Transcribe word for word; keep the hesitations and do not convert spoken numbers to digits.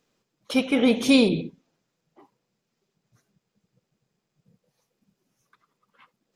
Kikeriki